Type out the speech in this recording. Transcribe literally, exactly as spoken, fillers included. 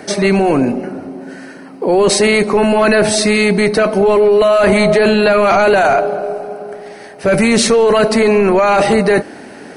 مسلمون، أوصيكم ونفسي بتقوى الله جل وعلا، ففي سورة واحدة